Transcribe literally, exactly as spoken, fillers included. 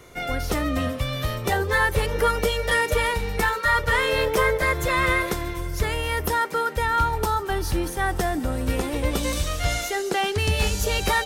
我想你，让那天空听得见，让那白云看得见，谁也擦不掉我们许下的诺言。想带你一起看